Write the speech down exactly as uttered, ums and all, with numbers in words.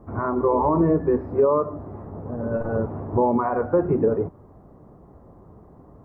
همراهان بسیار با معرفتی داریم.